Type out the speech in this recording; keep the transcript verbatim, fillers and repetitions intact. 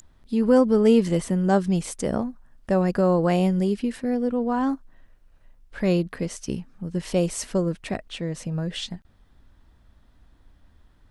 You will believe this and love me still, though I go away and leave you for a little while?" prayed Christie, with a face full of treacherous emotion.